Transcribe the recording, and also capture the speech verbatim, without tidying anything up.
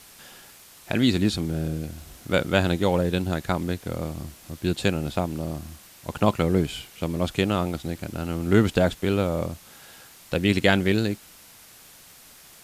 han viser ligesom, øh, hvad, hvad han har gjort af i den her kamp, ikke? Og, og bider tænderne sammen og, og knokler løs, som man også kender Ankersen, ikke? Han, han er jo en løbestærk spiller, og der virkelig gerne vil, ikke?